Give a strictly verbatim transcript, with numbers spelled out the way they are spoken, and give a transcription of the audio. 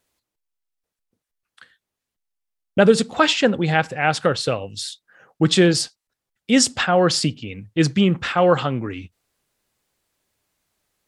Now, there's a question that we have to ask ourselves, which is, is power seeking, is being power hungry,